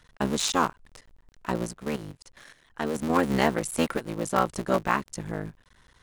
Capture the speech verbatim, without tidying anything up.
I was shocked. I was grieved. I was more than ever secretly resolved to go back to her.